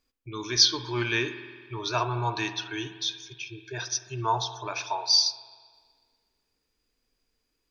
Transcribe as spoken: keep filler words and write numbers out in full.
Nos vaisseaux brûlés, nos armements détruits, ce fut une perte immense pour la France.